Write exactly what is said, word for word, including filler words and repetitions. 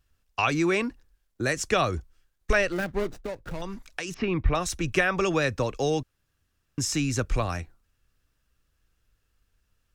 Are you in? Let's go. Play at ladbrokes dot com, eighteen plus, be gamble aware dot org, and C's apply.